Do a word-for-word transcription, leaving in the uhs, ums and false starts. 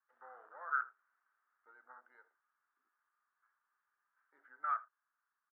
a bowl of water, but it won't get, if you're not